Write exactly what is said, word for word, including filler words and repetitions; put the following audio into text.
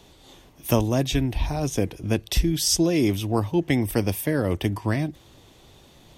The legend has it that two slaves were hoping for the pharaoh to grant